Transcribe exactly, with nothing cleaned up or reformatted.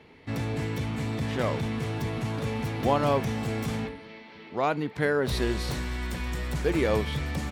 show. One of Rodney Paris's videos